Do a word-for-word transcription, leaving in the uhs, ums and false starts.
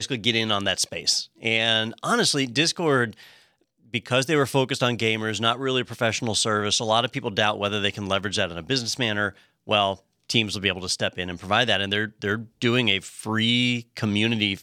basically get in on that space. And honestly, Discord, because they were focused on gamers, not really a professional service, a lot of people doubt whether they can leverage that in a business manner. Well, Teams will be able to step in and provide that. And they're they're doing a free community